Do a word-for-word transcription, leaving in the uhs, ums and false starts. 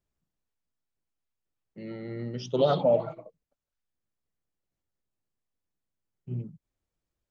مم، مش طولها خالص. مم.